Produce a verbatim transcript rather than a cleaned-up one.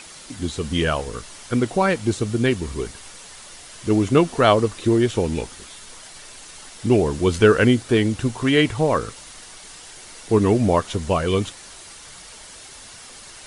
quietness of the hour and the quietness of the neighborhood. There was no crowd of curious onlookers, nor was there anything to create horror, for no marks of violence